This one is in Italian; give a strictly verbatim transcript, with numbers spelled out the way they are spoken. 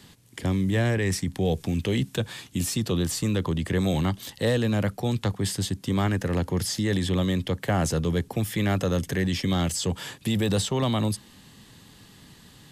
cambiare si può punto it, il sito del sindaco di Cremona. Elena racconta queste settimane tra la corsia e l'isolamento a casa, dove è confinata dal tredici marzo, vive da sola ma non